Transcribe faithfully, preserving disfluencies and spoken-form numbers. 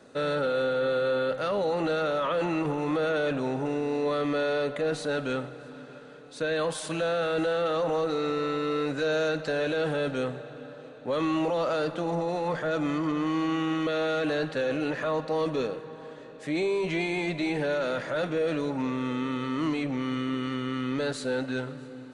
أغنى عنه ماله وما كسب سيصلى نارا ذات لهب وامرأته حمالة الحطب في جيدها حبل من مسد